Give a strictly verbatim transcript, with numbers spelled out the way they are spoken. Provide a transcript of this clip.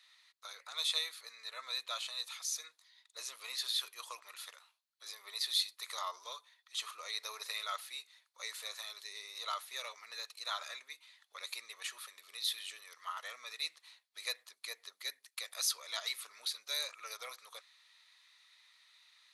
طيب انا شايف ان ريال مدريد عشان يتحسن لازم فينيسيوس يخرج من الفرقه. لازم فينيسيوس يتكل على الله، يشوف له اي دوري تاني يلعب فيه واي فرقه تانية يلعب فيها، رغم ان ده تقيل على قلبي، ولكني بشوف ان فينيسيوس جونيور مع ريال مدريد بجد بجد بجد كان اسوأ لعيب في الموسم ده، لدرجه انه كان